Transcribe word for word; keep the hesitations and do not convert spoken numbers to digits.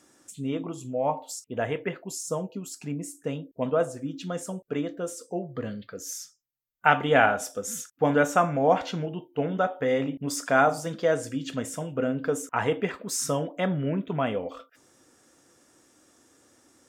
negros mortos e da repercussão que os crimes têm quando as vítimas são pretas ou brancas. Abre aspas. Quando essa morte muda o tom da pele, nos casos em que as vítimas são brancas, a repercussão é muito maior.